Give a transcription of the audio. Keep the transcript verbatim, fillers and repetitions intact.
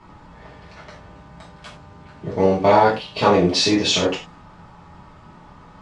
You're going back, you can't even see the search.